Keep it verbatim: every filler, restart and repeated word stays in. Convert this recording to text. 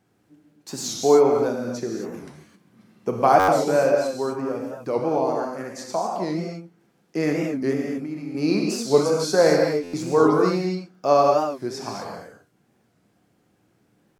to spoil them materially. The Bible says worthy of double honor, and it's talking in, in meeting needs. What does it say? He's worthy of his hire.